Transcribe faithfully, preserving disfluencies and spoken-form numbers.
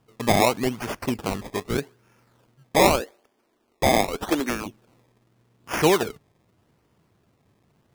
about, maybe just two times quicker. But, uh, it's gonna be shorter.